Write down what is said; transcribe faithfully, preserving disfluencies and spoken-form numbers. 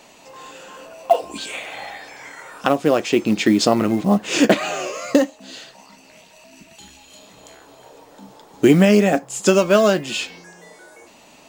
Oh yeah. I don't feel like shaking trees, so I'm gonna move on. We made it to the village.